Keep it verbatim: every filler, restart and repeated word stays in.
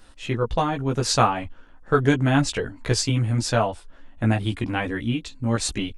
she replied with a sigh, her good master, Cassim himself, and that he could neither eat nor speak.